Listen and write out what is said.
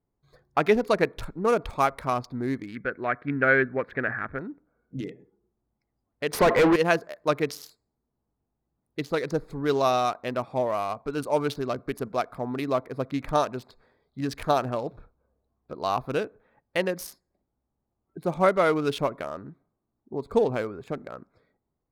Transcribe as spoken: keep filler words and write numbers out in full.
I guess it's like a t- not a typecast movie, but like you know what's going to happen. Yeah. It's like it, it has like it's it's like it's a thriller and a horror, but there's obviously like bits of black comedy. Like it's like you can't just you just can't help but laugh at it. And it's it's a hobo with a shotgun. Well, it's called Hobo with a Shotgun.